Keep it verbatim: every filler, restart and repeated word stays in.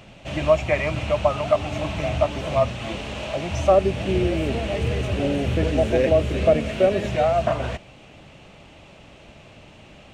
que nós queremos, que é o padrão caprichoso que a gente está acostumado aqui. A gente sabe que o Festival Popular de Pariquí foi anunciado